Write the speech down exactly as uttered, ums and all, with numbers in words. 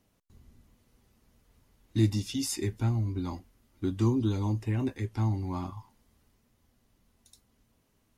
L'édifice est peint en blanc, le dôme de la lanterne est peint en noir.